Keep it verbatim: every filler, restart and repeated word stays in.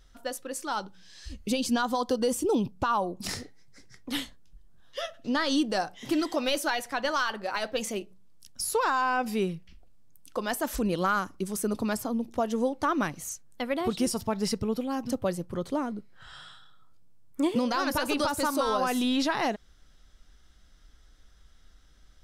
desce por esse lado. Gente, na volta eu desci num pau. Na ida, que no começo a escada é larga. Aí eu pensei, suave. Começa a funilar e você não começa, não pode voltar mais. É verdade. Porque só pode descer pelo outro lado. Você pode descer por outro lado. Não dá, não, mas se alguém passar mal ali, já era.